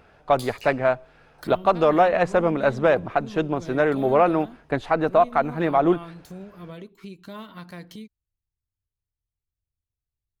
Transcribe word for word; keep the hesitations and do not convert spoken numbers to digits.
قد يحتاجها لا قدر الله اي سبب من الاسباب. محدش يضمن سيناريو المباراه لانه ما كانش حد يتوقع ان علي معلول